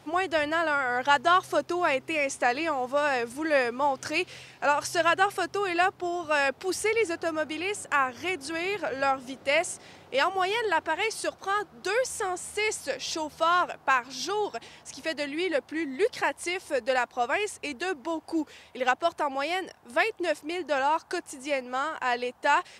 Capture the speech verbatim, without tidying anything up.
Moins d'un an, là, un radar photo a été installé. On va vous le montrer. Alors, ce radar photo est là pour pousser les automobilistes à réduire leur vitesse. Et en moyenne, l'appareil surprend deux cent six chauffeurs par jour, ce qui fait de lui le plus lucratif de la province et de beaucoup. Il rapporte en moyenne vingt-neuf mille dollars quotidiennement à l'État.